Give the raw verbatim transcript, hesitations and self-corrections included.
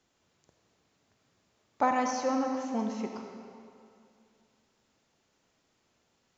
поросенок фунтик